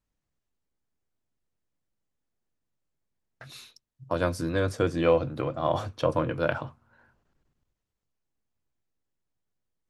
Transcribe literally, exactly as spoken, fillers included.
好像是那个车子有很多，然后交通也不太好。